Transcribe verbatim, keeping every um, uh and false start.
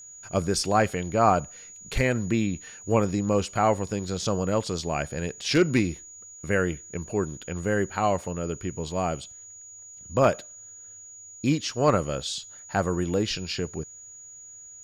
of this life in God can be one of the most powerful things in someone else's life, and it should be very important and very powerful in other people's lives. But each one of us have a relationship with